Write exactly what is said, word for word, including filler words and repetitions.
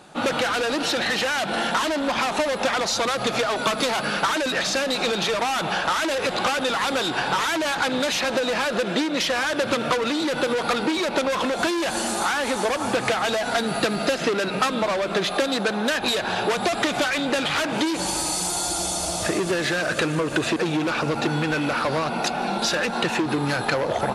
على لبس الحجاب، على المحافظة على الصلاة في أوقاتها، على الإحسان إلى الجيران، على إتقان العمل، على أن نشهد لهذا الدين شهادة قولية وقلبية وخلقية. عاهد ربك على أن تمتثل الأمر وتجتنب النهي وتقف عند الحد. فإذا جاءك الموت في أي لحظة من اللحظات سعدت في دنياك وأخرى.